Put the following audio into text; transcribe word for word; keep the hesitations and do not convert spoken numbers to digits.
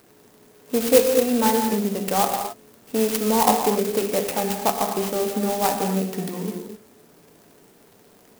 He said three months into the job, he is more optimistic that transport officials know what they need to do.